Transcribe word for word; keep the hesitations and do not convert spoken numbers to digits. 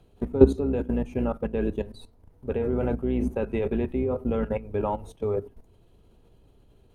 refers to the definition of intelligence, but everyone agrees that the ability of learning belongs to it.